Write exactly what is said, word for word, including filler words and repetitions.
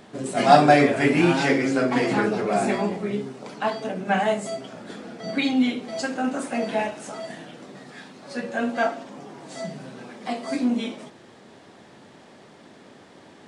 Mamma è felice che sta meglio a trovare. Siamo qui a tre mesi, quindi c'è tanta stanchezza, c'è tanta... e quindi